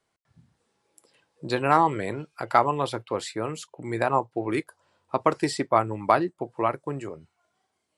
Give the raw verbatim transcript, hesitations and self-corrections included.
Generalment acaben les actuacions convidant al públic a participar en un ball popular conjunt.